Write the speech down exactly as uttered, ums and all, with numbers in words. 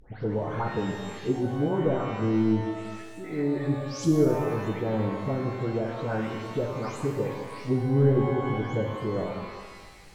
So what happened, it was more about the, the spirit of the game, playing for that game, it's just not cricket, was really good for the test era.